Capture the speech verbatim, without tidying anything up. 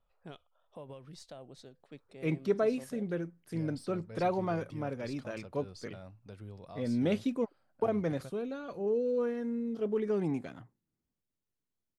How about restart was a quick game. ¿En qué país se, inver- se inventó yeah, so el trago ma- margarita, el cóctel? Uh, ¿En México, o en Venezuela o en República Dominicana?